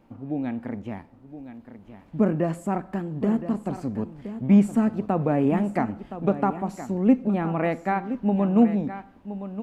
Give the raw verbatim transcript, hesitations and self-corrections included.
hubungan kerja. Hubungan kerja. Berdasarkan data Berdasarkan tersebut, data bisa tersebut, kita bayangkan bisa kita betapa bayangkan, sulitnya betapa mereka sulitnya memenuhi, mereka memenuhi